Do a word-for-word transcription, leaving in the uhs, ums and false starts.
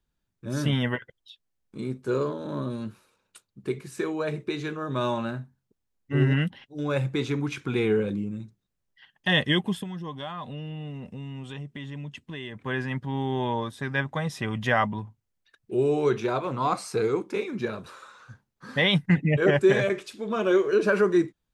né? Sim, é verdade. Então, tem que ser o R P G normal, né? Ou Uhum. um R P G multiplayer ali, né? É, eu costumo jogar um- uns R P G multiplayer. Por exemplo, você deve conhecer o Diablo. O Diablo, nossa, eu tenho Diablo. Tem? Eu tenho, é que tipo, mano, eu, eu já joguei